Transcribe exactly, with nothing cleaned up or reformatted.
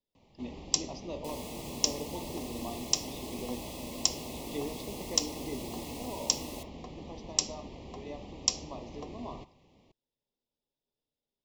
Hani aslında o robot kullanımı aynı şekilde çevremsel tekerlerini geliyor. O birkaç tane daha böyle yaptığım kısım var, izledim ama